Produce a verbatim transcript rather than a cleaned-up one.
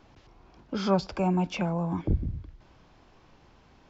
жесткая мочалова